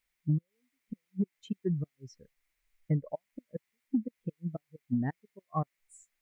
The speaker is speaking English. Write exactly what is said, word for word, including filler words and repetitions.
Merlin became his chief advisor, and also assisted the king by his magical arts.